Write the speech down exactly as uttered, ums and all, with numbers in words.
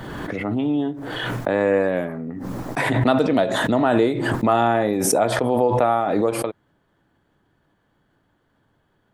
cachorrinha. É... Nada demais. Não malhei, mas acho que eu vou voltar, igual eu te falei.